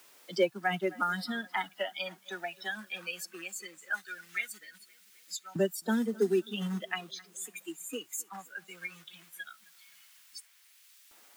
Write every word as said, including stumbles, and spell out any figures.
A decorated writer, actor and director and S B S's elder-in-residence, Miz Roberts started the weekend aged sixty-six of ovarian cancer.